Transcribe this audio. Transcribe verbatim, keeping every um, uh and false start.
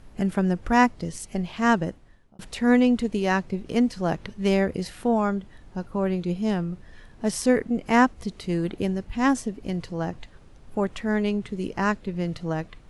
and from the practice and habit of turning to the active intellect there is formed, according to him, a certain aptitude in the passive intellect for turning to the active intellect